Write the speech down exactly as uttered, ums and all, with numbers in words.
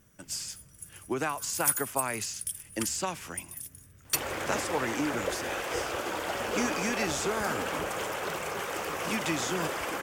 without sacrifice and suffering. That's what our ego says. You, you deserve, you deserve.